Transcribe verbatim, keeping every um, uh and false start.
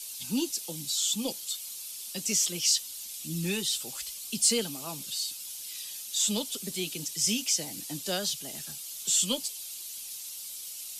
Niet om snot. Het is slechts neusvocht. Iets helemaal anders. Snot betekent ziek zijn en thuisblijven. Snot